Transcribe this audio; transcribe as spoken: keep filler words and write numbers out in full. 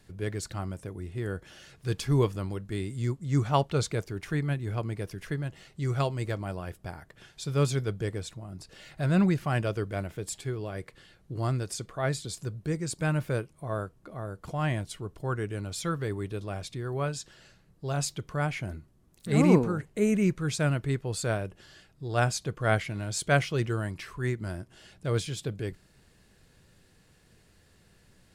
The biggest comment that we hear, the two of them would be, you you helped us get through treatment, you helped me get through treatment, you helped me get my life back. So those are the biggest ones. And then we find other benefits too, like one that surprised us. The biggest benefit our our clients reported in a survey we did last year was less depression. eighty per, eighty percent of people said less depression, especially during treatment. That was just a big